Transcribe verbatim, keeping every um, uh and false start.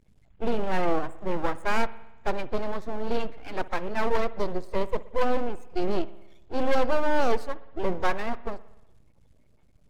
línea de, de WhatsApp. También tenemos un link en la página web donde ustedes se pueden inscribir. Y luego de eso les van a